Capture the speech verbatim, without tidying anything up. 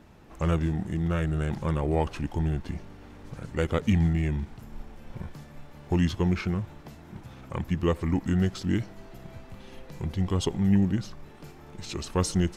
One of him, him nine and him Anna walk through the community. Right? Like a him name. Uh, police commissioner. And people have to look the next day. Don't think of something new this. It's just fascinating.